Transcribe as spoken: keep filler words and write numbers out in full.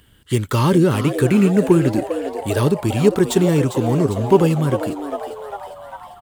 என் car அடிக்கடி நின்னு போயிடுது. ஏதாவது பெரிய பிரச்சனையா இருக்குமோன்னு ரொம்ப பயமா இருக்கு.